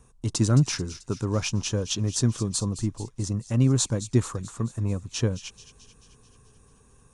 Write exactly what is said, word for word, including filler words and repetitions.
It is untrue that the Russian Church in its influence on the people is in any respect different from any other church.